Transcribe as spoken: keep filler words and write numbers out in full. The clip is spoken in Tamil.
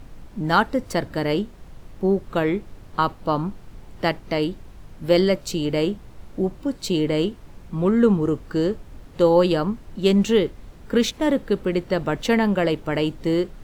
நாட்டுச் சர்க்கரை, பூக்கள், அப்பம், தட்டை, வெல்லச்சீடை, உப்புச்சீடை, முள்ளு முறுக்கு, தோயம் என்று கிருஷ்ணருக்கு பிடித்த பட்சணங்களை படைத்து